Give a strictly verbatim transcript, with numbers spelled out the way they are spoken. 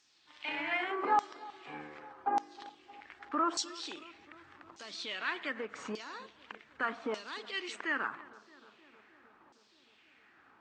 Προσοχή! Τα χεράκια δεξιά, τα χεράκια αριστερά.